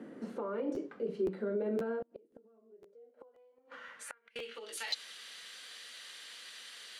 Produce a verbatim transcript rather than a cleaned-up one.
find, if you can remember, it's the one with the dimple in. Some people, it's actually